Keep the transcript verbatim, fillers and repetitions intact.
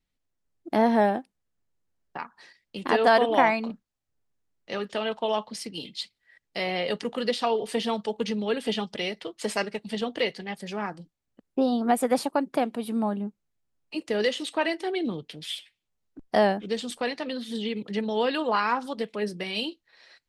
Aham. Tá. Então eu Adoro coloco. carne. Eu, então eu coloco o seguinte. É, eu procuro deixar o feijão um pouco de molho, feijão preto. Você sabe que é com feijão preto, né? Feijoada. Sim, mas você deixa quanto tempo de molho? Então, eu deixo uns quarenta minutos. Ah, Eu deixo uns quarenta minutos de, de molho, lavo depois bem.